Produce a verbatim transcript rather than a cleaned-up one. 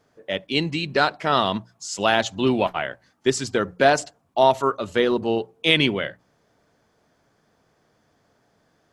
at indeed.com slash Blue Wire. This is their best offer available anywhere.